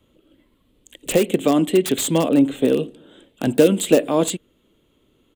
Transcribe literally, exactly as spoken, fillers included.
Take advantage of SmartLink Fill and don't let R T